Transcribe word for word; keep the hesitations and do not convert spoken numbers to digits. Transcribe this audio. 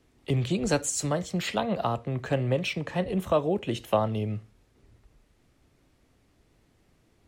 Im Gegensatz zu manchen Schlangenarten können Menschen kein Infrarotlicht wahrnehmen.